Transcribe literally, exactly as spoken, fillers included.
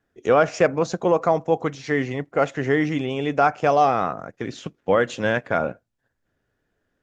Eu acho que é bom você colocar um pouco de gergelim, porque eu acho que o gergelim ele dá aquela, aquele suporte, né, cara?